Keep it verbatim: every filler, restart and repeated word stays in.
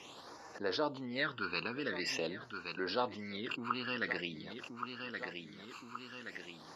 La jardinière devait laver la vaisselle, le jardinier ouvrirait la grille, ouvrirait la grille, ouvrirait la grille.